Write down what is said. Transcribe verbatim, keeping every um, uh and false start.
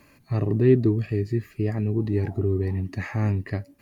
Ardaydu waxay si fiican ugu diyaar garoobeen imtixaanka.